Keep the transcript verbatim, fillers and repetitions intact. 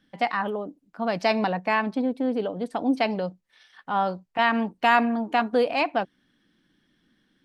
À lộn, không phải chanh mà là cam chứ chứ chứ gì lộn chứ sống chanh được. Ờ, cam cam cam tươi ép và